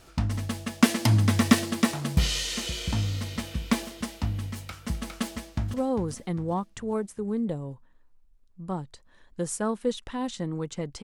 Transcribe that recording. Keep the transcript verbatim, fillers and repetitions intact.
Rose and walked towards the window, but the selfish passion which had